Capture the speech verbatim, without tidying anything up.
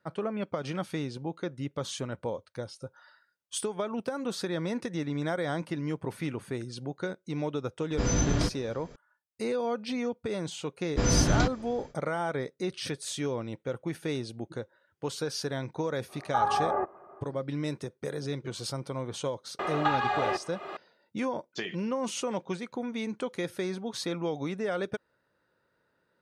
la mia pagina Facebook di Passione Podcast. Sto valutando seriamente di eliminare anche il mio profilo Facebook in modo da togliere il pensiero, e oggi io penso che, salvo rare eccezioni per cui Facebook possa essere ancora efficace, probabilmente per esempio sessantanove Sox è una di queste, io sì. non sono così convinto che Facebook sia il luogo ideale per